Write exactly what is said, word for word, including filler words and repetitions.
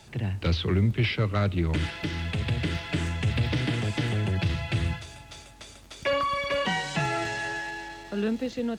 Das Olympische Radio. Olympische Notizen.